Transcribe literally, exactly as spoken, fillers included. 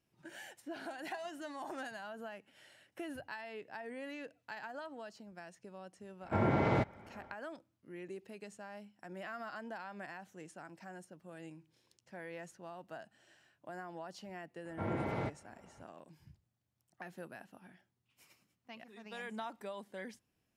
So that was the moment I was like, because I, I really, I, I love watching basketball too, but I, I don't really pick a side. I mean, I'm an Under Armour athlete, so I'm kind of supporting Curry as well, but when I'm watching, I didn't really pick a side, so I feel bad for her. Thank yeah. you for the answer. You better not go Thursday.